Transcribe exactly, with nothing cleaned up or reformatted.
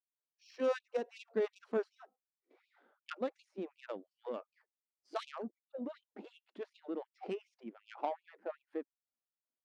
should get the upgrade to the first one. I'd like to see him get a look. So, you know, a little peek, just a little taste even. Hall of Fame fifty.